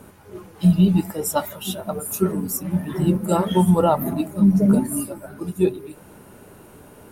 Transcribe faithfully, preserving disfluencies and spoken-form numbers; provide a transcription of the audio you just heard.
Ibi bikazafasha abacuruzi b'ibiribwa bo muri Afurika kuganira ku buryo ibihugu